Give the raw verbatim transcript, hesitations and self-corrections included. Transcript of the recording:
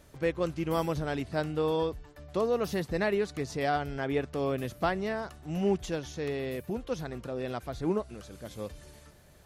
Continuamos analizando todos los escenarios que se han abierto en España. Muchos eh, puntos han entrado ya en la fase uno. No es el caso